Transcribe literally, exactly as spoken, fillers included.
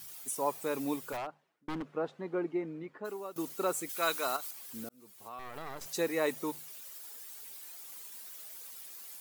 Software ಮೂಲಕ ನನ್ನ ಪ್ರಶ್ನೆಗಳಿಗೆ ನಿಖರವಾದ ಉತ್ತರ ಸಿಕ್ಕಾಗ ನಂಗೆ ಬಹಳ ಆಶ್ಚರ್ಯ ಆಯ್ತು.